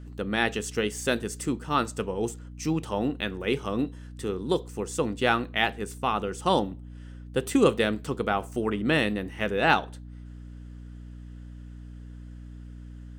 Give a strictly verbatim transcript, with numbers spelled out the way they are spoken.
The magistrate sent his two constables, Zhu Tong and Lei Heng, to look for Song Jiang at his father's home. The two of them took about forty men and headed out.